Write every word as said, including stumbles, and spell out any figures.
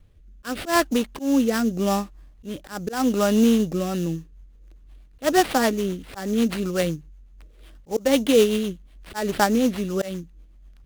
Afak mikung yang glon ni ablang glon ni glon nu ebe fali fanie di luen obe gei fali fanie di luen